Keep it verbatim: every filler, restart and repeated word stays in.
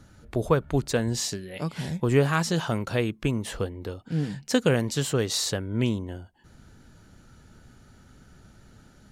不会不真实欸。Okay. 我觉得他是很可以并存的。嗯，这个人之所以神秘呢，